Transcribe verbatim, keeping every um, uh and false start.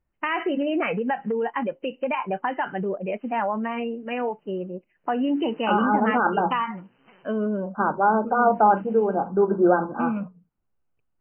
ถ้าซีรีส์ไหนที่แบบดูแล้วอ่ะเดี๋ยวปิดก็ได้เดี๋ยวค่อยกลับมาดูเดี๋ยวแสดงว่าไม่ไม่โอเคเลยพอยิ่งแก่ๆยิ่งสมาธิกันเออถามว่าเก้าตอนที่ดูเนี่ยดูไปกี่วันอ่ะ